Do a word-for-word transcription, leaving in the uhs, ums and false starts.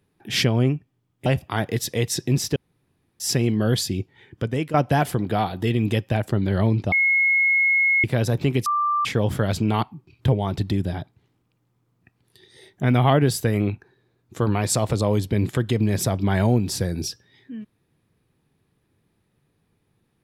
showing life, I, it's it's instilled same mercy, but they got that from God. They didn't get that from their own thought, because I think it's natural for us not to want to do that. And the hardest thing for myself has always been forgiveness of my own sins.